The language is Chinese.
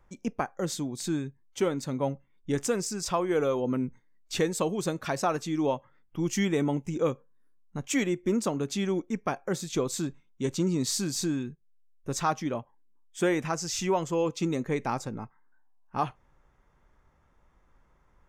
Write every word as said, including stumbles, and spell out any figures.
一百二十五次救援成功，也正式超越了我们前守护神凯撒的记录哦，独居联盟第二。那距离丙总的记录一百二十九次也仅仅四次的差距了，所以他是希望说今年可以达成啊。好，